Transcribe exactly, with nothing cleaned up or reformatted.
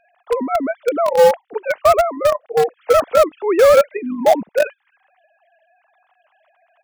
komma med och träffa vänner och för att sen få göra sin monster.